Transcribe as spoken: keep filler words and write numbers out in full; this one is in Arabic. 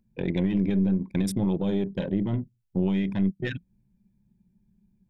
جميل جدًا، كان اسمه الأبيض تقريبًا، وكان فيها